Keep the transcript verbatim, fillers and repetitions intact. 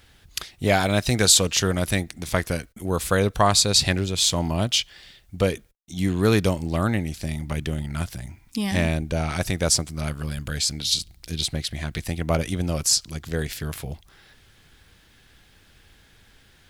Yeah, and I think that's so true. And I think the fact that we're afraid of the process hinders us so much, but you really don't learn anything by doing nothing. Yeah. And uh, I think that's something that I've really embraced, and it's just it just makes me happy thinking about it, even though it's like very fearful.